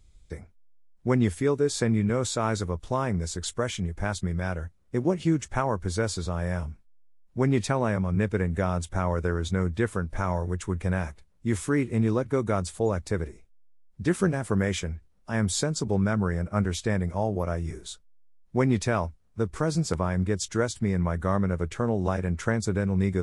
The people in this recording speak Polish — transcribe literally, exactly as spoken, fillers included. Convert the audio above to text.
When you feel this and you know size of applying this expression you pass me matter, it what huge power possesses I am. When you tell I am omnipotent God's power there is no different power which would can act, you freed and you let go God's full activity. Different affirmation, I am sensible memory and understanding all what I use. When you tell, the presence of I am gets dressed me in my garment of eternal light and transcendental ego